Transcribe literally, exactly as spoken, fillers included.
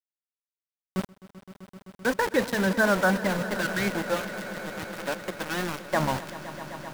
Lo sai che ce ne sono tanti anche da Merido? Perché noi non siamo